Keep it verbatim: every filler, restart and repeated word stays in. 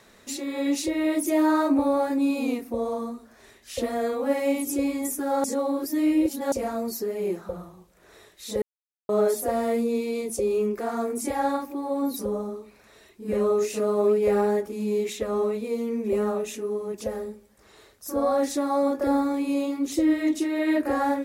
是释迦牟尼佛，身为金色九岁的将随好，身握三一金刚加辅座，右手压地手印妙数盏，左手灯印持枝干